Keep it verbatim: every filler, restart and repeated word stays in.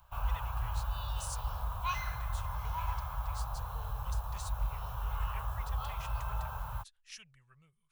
In any case, the soul, with its humiliating indecency, must disappear, and every temptation to intemperance should be removed.